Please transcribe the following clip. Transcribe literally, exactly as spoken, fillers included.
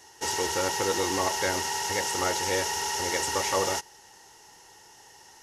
Just uh, put a little mark down against the motor here and against the brush holder.